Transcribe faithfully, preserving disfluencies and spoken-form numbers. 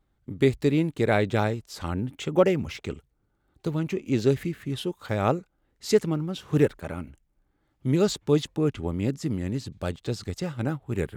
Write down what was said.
بہترین کرایہ جاے ژھانڈٕنہِ چھےٚ گۄڈے مشکل، تہٕ وۄنۍ چُھ اضٲفی فیسُك خیال سیتمن منز ہُرٮ۪ر کران ۔ مےٚ ٲس پٔزۍ پٲٹھۍ وۄمید ز میٲنس بجٹس گژھِ ہنا ہُرٮ۪ر ۔